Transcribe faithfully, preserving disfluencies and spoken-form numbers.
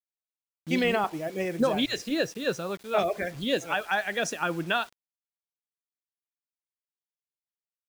He, he may not be. I may have. No, he is. He is. He is. I looked it up. Oh, okay. He is. I, I, I gotta say, I would not.